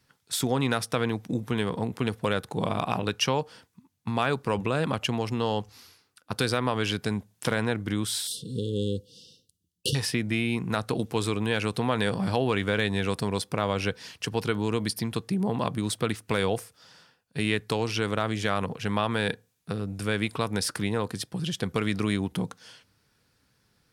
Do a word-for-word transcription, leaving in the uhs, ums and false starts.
sú oni nastavení úplne, úplne v poriadku, ale čo majú problém a čo možno, a to je zaujímavé, že ten tréner Bruce Cassidy na to upozorňuje, že o tom aj hovorí verejne, že o tom rozpráva, že čo potrebujú robiť s týmto tímom, aby uspeli v play-off, je to, že vraví, že áno, že máme dve výkladné skrine, keď si pozrieš ten prvý, druhý útok,